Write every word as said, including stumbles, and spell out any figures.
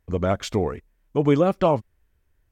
the backstory. But we left off